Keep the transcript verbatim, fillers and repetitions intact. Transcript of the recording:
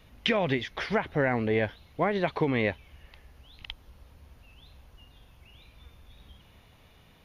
God, it's crap around here. Why did I come here?